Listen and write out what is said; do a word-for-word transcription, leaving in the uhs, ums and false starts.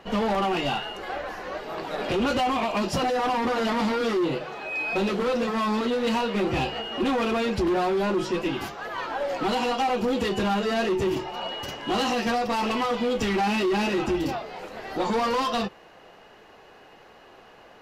ورميا كلمة أنا أتصل يا رب يا محوي بل قول لي ما هو يدي هالجنك نقول ما ينتو يا ويا رشتي ما ذا حدا قارن كويت ترى يا ريتي ما ذا حدا كلام برلمان كويت يا ريتي وهو الواقع